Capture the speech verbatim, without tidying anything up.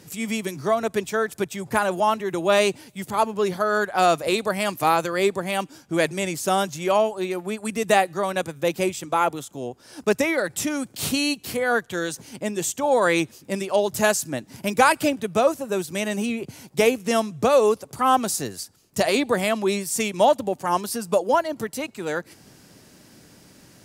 if you've even grown up in church, but you kind of wandered away, you've probably heard of Abraham, Father Abraham, who had many sons. You all, we, we did that growing up at Vacation Bible School. But there are two key characters in the story in the Old Testament. And God came to both of those men, and he gave them both promises. To Abraham, we see multiple promises, but one in particular